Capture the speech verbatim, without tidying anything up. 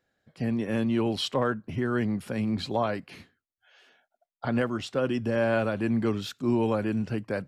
And, and you'll start hearing things like, I never studied that. I didn't go to school. I didn't take that